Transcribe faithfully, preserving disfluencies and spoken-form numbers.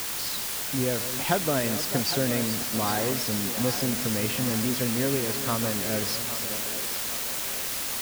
We have headlines concerning lies and misinformation, and these are nearly as common as